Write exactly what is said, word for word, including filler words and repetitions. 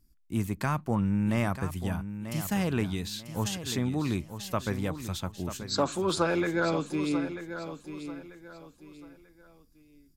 ειδικά από νέα ειδικά παιδιά, από νέα τι θα παιδιά, έλεγες τι ως σύμβουλη στα παιδιά που θα σ' ακούσουν? Σαφώς θα έλεγα ότι